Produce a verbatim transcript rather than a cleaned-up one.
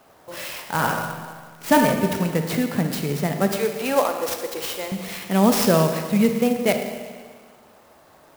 uh, summit between the two countries. And what's your view on this petition? And also, do you think that